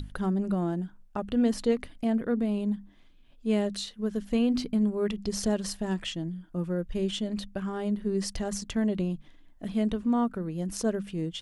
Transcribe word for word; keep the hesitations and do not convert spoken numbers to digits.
come and gone, optimistic and urbane, yet with a faint inward dissatisfaction over a patient behind whose taciturnity a hint of mockery and subterfuge